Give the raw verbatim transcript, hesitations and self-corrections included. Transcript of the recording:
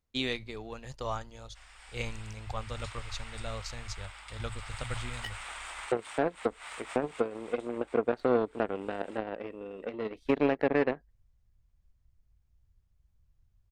pibe que hubo en estos años en, en cuanto a la profesión de la docencia. Es lo que usted está percibiendo. Exacto, exacto. En, en nuestro caso, claro, la, la, el, el elegir la carrera